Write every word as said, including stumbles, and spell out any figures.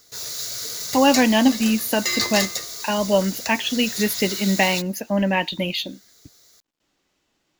However, none of these subsequent albums actually existed in Bang's own imagination.